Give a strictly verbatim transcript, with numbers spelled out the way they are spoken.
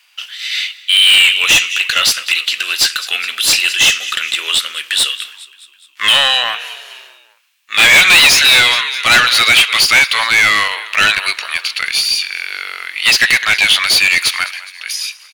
И, в общем, прекрасно перекидывается к какому-нибудь следующему грандиозному эпизоду. Ну, наверное, если он правильную задачу поставит, то он ее правильно выполнит. То есть, есть какая-то надежда на серию X-Men.